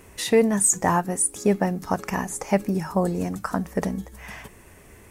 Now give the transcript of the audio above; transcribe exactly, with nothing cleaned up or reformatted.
Schön, dass du da bist, hier beim Podcast Happy, Holy and Confident.